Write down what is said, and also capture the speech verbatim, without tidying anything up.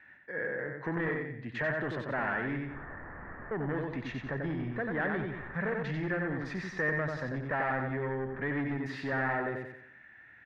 Eh, come di certo saprai, molti cittadini italiani raggirano il sistema sanitario, previdenziale,